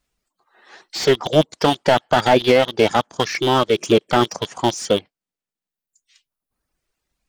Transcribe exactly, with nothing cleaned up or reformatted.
Ce groupe tenta par ailleurs des rapprochements avec les peintres français.